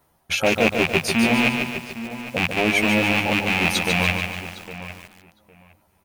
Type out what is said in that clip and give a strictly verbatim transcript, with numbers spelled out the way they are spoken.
Gescheiterte Beziehungen, Enttäuschungen und Liebeskummer.